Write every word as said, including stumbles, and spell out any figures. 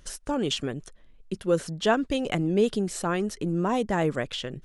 astonishment. It was jumping and making signs in my direction.